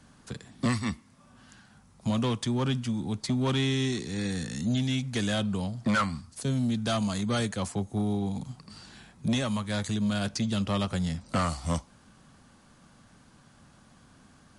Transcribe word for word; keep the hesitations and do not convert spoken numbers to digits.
mhm komodo ti wore ju ti wore nyini gelea don nam femi mi dama ibai ka foko ni amaka klima ti janto ala kanye aha